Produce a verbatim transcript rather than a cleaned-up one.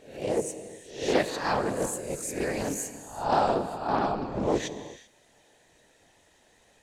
is shift out of this experience of um, emotion